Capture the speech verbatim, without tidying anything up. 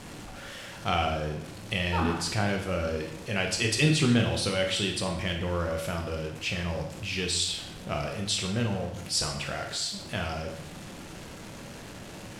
Uh, and it's kind of a, and it's, it's instrumental, so actually it's on Pandora. I found a channel just uh, instrumental soundtracks. Uh,